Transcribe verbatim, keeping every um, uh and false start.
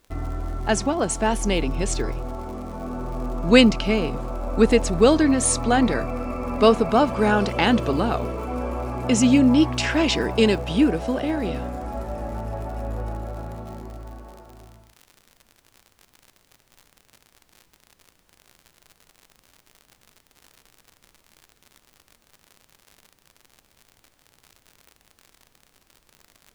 as well as fascinating history. Wind Cave, with its wilderness splendor, both above ground and below, is a unique treasure in a beautiful area.